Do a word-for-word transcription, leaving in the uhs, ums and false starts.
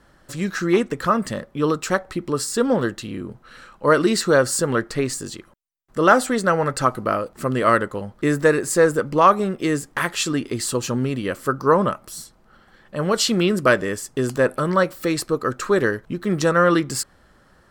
If you create the content, you'll attract people similar to you, or at least who have similar tastes as you. The last reason I want to talk about from the article is that it says that blogging is actually a social media for grown-ups. And what she means by this is that unlike Facebook or Twitter, you can generally discuss